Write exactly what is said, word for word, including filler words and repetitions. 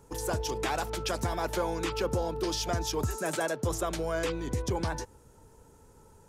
فرصت شد طرف تو کتم حرف اونی که با هم دشمن شد. نظرت واسم مهم نی چون من